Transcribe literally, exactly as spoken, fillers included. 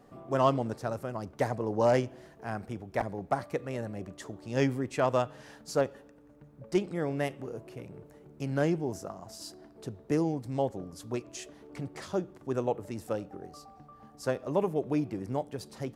When I'm on the telephone, I gabble away and people gabble back at me and they may be talking over each other. So deep neural networking enables us to build models which can cope with a lot of these vagaries. So a lot of what we do is not just take